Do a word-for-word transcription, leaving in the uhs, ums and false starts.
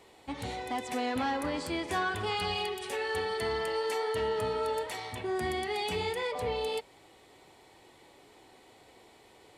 That's where my wishes all came true. Living in a dream.